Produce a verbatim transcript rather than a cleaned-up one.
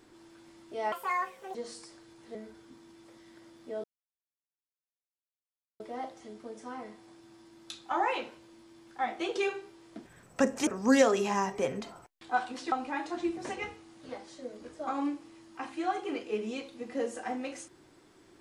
Yeah, so just put in, you'll get ten points higher. Alright. Alright, thank you. But this really happened. Uh, Mister Um, can I talk to you for a second? Yeah, sure. What's up? Um, I feel like an idiot because I mixed